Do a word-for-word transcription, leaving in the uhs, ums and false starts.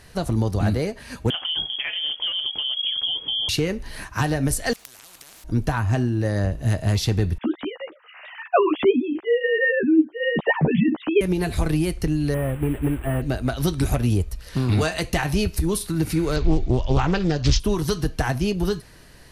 في الموضوع هذا ميشيل على مسألة متاع هالشباب التونسي. أول شيء سحب الجنسية من الحريات من من ضد الحريات والتعذيب في وسط في وعملنا دستور ضد التعذيب وضد